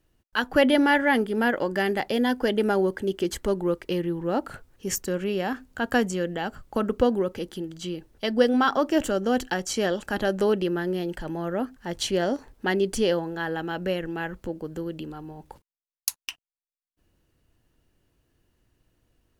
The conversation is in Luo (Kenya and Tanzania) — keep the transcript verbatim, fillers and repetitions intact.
Akwede mar rangi mar oganda en akwede mawuok nikech pogruok e riwruok, historia, kaka ji odak, kod pogruok e kind ji. E gweng' ma oketo dhoot achiel kata dhoudi mang'eny kamoro achiel ma nitie e ong'ala maber mar pogo dhoudi mamoko.